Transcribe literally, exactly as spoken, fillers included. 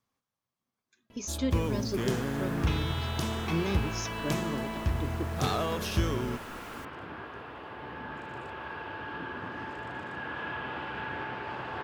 He stood irresolute for a moment, and then scrambled out of the pool. I'll show.